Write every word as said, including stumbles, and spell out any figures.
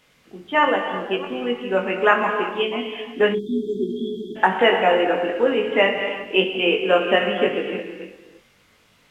Escuchar las inquietudes y los reclamos que tienen los distintos acerca de lo que puede ser este, los servicios que